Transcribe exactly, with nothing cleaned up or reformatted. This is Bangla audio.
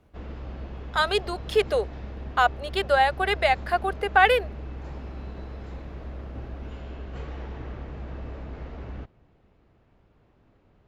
আমি দুঃখিত, আপনি কি দয়া করে ব্যাখ্যা করতে পারেন?